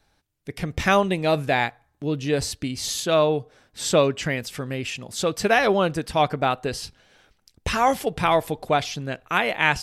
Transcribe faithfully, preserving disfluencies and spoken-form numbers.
the compounding of that will just be so, so transformational. So today I wanted to talk about this powerful, powerful question that I ask